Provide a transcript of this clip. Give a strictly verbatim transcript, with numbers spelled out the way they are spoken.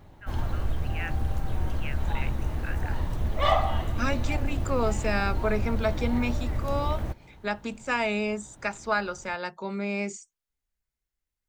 Ay, qué rico. O sea, por ejemplo, aquí en México la pizza es casual, o sea, la comes